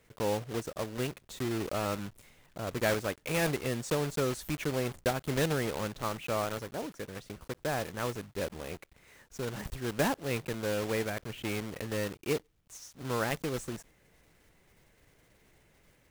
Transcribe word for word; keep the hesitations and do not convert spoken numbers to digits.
was a link to, um, uh, the guy was like, and in so-and-so's feature-length documentary on Tom Shaw, and I was like, that looks interesting, click that, and that was a dead link. So then I threw that link in the Wayback Machine, and then it miraculously